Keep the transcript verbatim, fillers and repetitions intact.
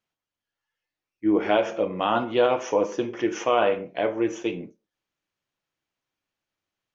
You have a mania for simplifying everything.